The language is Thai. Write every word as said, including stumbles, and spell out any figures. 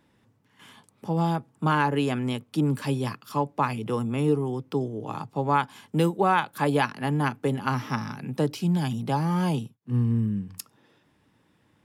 เพราะว่ามาเรียมเนี่ยกินขยะเข้าไปโดยไม่รู้ตัวเพราะว่านึกว่าขยะนั้นน่ะเป็นอาหารแต่ที่ไหนได้อืม